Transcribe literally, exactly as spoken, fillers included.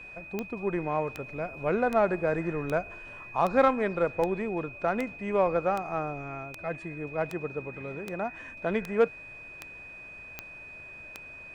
தூத்துக்குடி மாவட்டத்தில் வல்லநாடுக்கு அருகில் உள்ள அகரம் என்ற பகுதி ஒரு தனி தீவாக தான் காட்சி காட்சிப்படுத்தப்பட்டுள்ளது. ஏன்னா தனித்தீவை